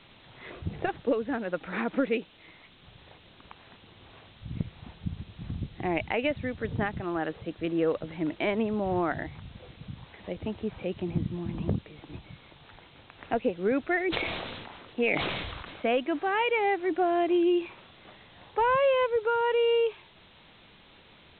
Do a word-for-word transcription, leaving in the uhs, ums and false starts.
Stuff blows onto the property. Alright, I guess Rupert's not going to let us take video of him anymore. Because I think he's taking his morning business. Okay, Rupert, here. Say goodbye to everybody. Bye, everybody.